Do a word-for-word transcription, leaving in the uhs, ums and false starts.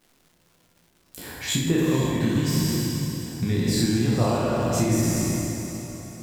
Je suis peut-être utopiste, mais ce que je veux dire par là, c'est que